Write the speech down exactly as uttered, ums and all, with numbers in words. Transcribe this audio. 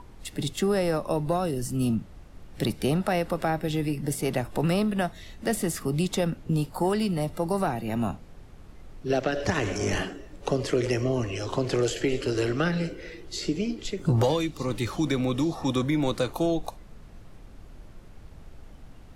Špričujejo o boju z njim. Pri tem pa je po papeževih besedah pomembno, da se s hudičem nikoli ne pogovarjamo. La battaglia contro il demonio, contro lo spirito del male si vince. Boj proti hudemu duhu dobimo tako,